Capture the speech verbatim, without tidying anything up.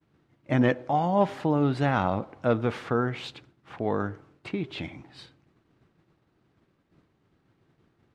And it all flows out of the first four teachings.